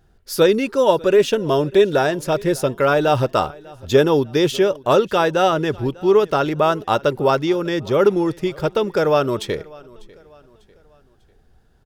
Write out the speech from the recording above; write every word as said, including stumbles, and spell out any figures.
સૈનિકો operation mountain lion સાથે સંકળાયેલા હતા, જેનો ઉદ્દેશ્ય અલ કાયદા અને ભૂતપૂર્વ તાલિબાન આતંકવાદીઓને જડમૂળથી ખતમ કરવાનો છે.